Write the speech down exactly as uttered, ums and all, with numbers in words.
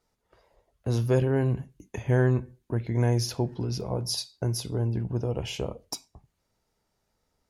As a veteran, Hearn recognized hopeless odds and surrendered without a shot.